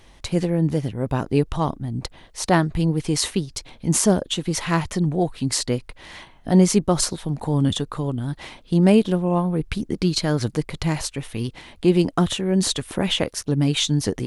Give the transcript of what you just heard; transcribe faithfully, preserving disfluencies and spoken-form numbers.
hither and thither about the apartment, stamping with his feet in search of his hat and walking stick, and as he bustled from corner to corner, he made Laurent repeat the details of the catastrophe, giving utterance to fresh exclamations at the